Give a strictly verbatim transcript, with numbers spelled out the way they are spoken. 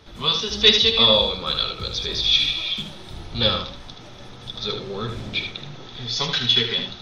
Was it Space Chicken? Oh, it might not have been Space Chicken. No. Was it Warden Chicken? It was something chicken.